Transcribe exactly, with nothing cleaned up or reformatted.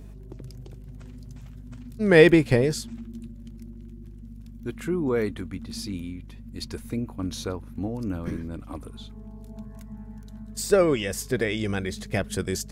Maybe case. The true way to be deceived is to think oneself more knowing than others. So yesterday you managed to capture this